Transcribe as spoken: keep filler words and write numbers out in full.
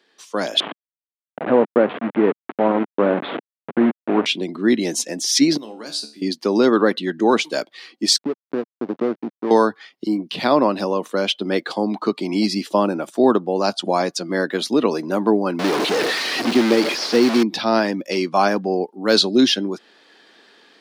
Fresh. At HelloFresh, you get farm fresh, pre-portioned ingredients and seasonal recipes delivered right to your doorstep. You skip trips to the grocery store. You can count on HelloFresh to make home cooking easy, fun, and affordable. That's why it's America's literally number one meal kit. You can make saving time a viable resolution with